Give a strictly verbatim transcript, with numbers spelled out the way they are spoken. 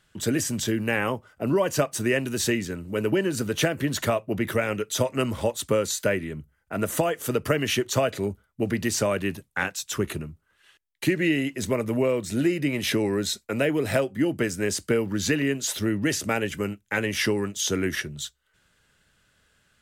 to listen to now and right up to the end of the season, when the winners of the Champions Cup will be crowned at Tottenham Hotspur Stadium and the fight for the Premiership title will be decided at Twickenham. Q B E is one of the world's leading insurers, and they will help your business build resilience through risk management and insurance solutions.